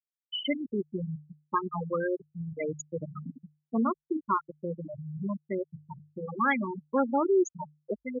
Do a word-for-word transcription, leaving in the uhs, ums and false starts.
shouldn't be given by a word and race to the money. The most key officers in the North Carolina or voters have different